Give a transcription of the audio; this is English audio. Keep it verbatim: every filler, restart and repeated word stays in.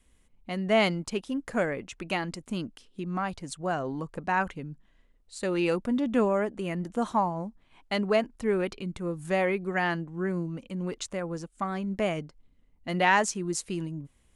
and then, taking courage, began to think he might as well look about him. So he opened a door at the end of the hall, and went through it into a very grand room in which there was a fine bed, and as he was feeling